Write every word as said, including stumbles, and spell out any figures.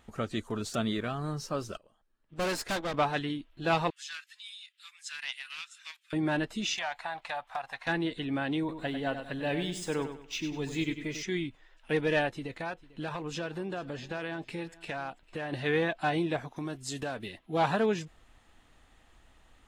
دموکراتی کوردستانی ایران سازداوە. بەڕێز کاک باباهەلی لە هەڵبژاردننی ئەم جارەی عێراق هەڵپەیمانەتی شیعەکان کە پارتەکانی ئیلمانی و ئەیاد ئەلاوی سەرۆکچی وەزیری پێشووی ڕێبەرایەتی دەکات لە هەڵبژاردندا بەشداریان کرد کە دەیانهەوێ ئاین لە حکوومەت جدا بێ و هەروەش